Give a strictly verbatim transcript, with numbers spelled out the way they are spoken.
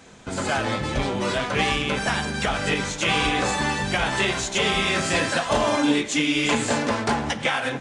So you'll agree that cottage cheese, cottage cheese is the only cheese I got.